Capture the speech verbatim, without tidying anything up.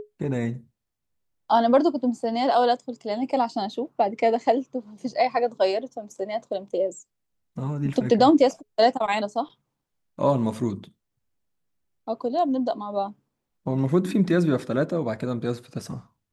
كده يعني. انا برضو كنت مستنيه الاول ادخل كلينيكال عشان اشوف، بعد كده دخلت ومفيش اي حاجه اتغيرت، فمستنيه ادخل امتياز. اه دي انتوا الفكرة. بتبداوا امتياز كل ثلاثه معانا صح؟ اه المفروض. اه كلنا بنبدا مع بعض. هو المفروض في امتياز بيبقى في ثلاثة وبعد كده امتياز في تسعة.